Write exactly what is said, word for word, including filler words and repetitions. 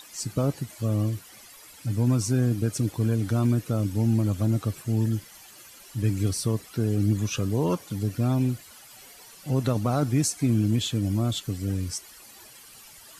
סיפרתי כבר, האלבום הזה בעצם כולל גם את האלבום הלבן הכפול בגרסות מבושלות, וגם עוד ארבעה דיסקים למי שממש כזה